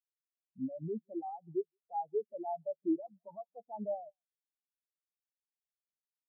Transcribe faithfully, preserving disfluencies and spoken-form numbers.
ਮੈਨੂੰ ਸਲਾਦ ਵਿੱਚ ਤਾਜ਼ੇ ਸਲਾਦ ਦਾ ਚੂਰਾ ਬਹੁਤ ਪਸੰਦ ਹੈ।